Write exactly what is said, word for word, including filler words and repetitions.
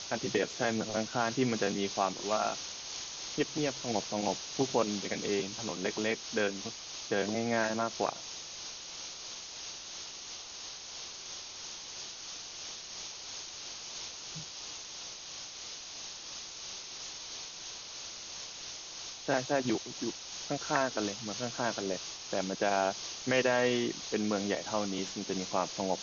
อันติเดปชันข้างๆที่มันจะมีความแบบว่าเงียบๆสงบสงบผู้คนเป็นกันเองถนนเล็กๆเดินเดินง่ายๆมากกว่าใช่ใช่อยู่อยู่ข้างๆกันเลยเหมือนข้างๆกันเลยแต่มันจะไม่ได้เป็นเมืองใหญ่เท่านี้มันจะมีความสงบ